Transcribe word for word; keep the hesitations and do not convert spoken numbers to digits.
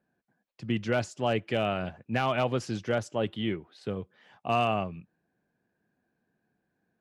to be dressed like uh, now Elvis is dressed like you. So um,